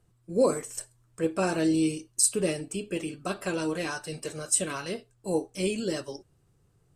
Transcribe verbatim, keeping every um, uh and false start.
Worth prepara gli studenti per il Baccalaureato Internazionale o A-Level.